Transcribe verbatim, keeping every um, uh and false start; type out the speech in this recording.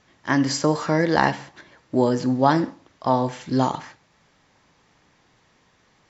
and so her life was one of love.